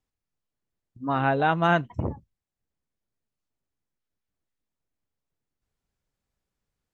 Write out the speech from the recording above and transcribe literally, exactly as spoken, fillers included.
Mahalaman.